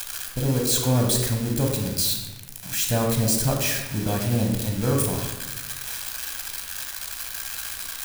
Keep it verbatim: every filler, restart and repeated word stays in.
Better let scribes come with documents, which thou canst touch with thy hand and verify.